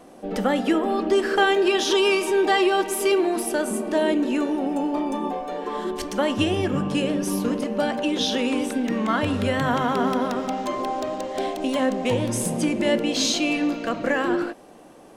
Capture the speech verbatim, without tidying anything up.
Твое дыхание жизнь дает всему созданию. В твоей руке судьба и жизнь моя. Я без тебя бесчинка, прах.